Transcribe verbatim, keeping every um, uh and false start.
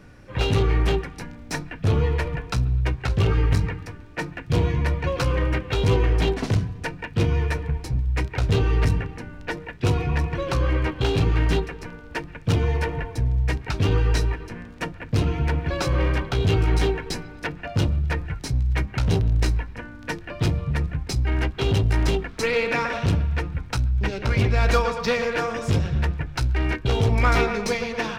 Jealous, don't mind the weather.